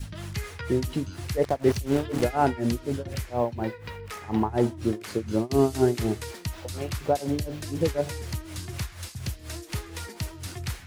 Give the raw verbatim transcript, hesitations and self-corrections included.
tem que ter a cabeça no lugar, né? Muito legal, mas a mais que você ganha, realmente o cara ganha muita graça.